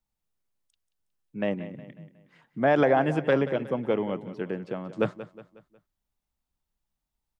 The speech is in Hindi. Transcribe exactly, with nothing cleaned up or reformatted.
नहीं नहीं नहीं नहीं, मैं लगाने से पहले कंफर्म करूंगा तुमसे, टेंशन मतलब।